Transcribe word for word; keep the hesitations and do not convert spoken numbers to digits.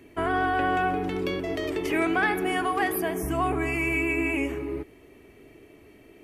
She reminds me of a West Side Story.